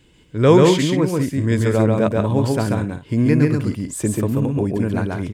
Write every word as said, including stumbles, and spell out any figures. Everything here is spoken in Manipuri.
ꯂꯧꯎ ꯁꯤꯡꯎ ꯑꯁꯤ ꯃꯤꯖꯣꯔꯥꯝꯗ ꯃꯍꯧꯁꯥꯅ ꯍꯤꯡꯅꯅꯕꯒꯤ ꯁꯤꯟꯐꯝ ꯑꯃ ꯑꯣꯏꯗꯨꯅ ꯂꯥꯛꯂꯤ꯫